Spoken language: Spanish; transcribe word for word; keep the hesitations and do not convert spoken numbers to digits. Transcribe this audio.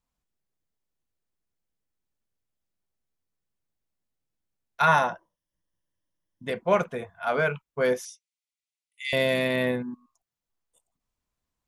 Ah, deporte. A ver, pues en